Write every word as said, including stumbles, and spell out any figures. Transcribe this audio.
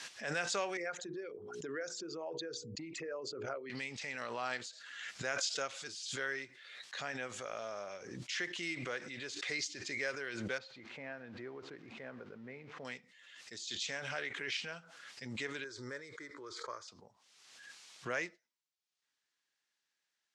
And that's all we have to do. The rest is all just details of how we maintain our lives. That stuff is very kind of uh, tricky, but you just paste it together as best you can and deal with what you can. But the main point is to chant Hare Krishna and give it as many people as possible. Right?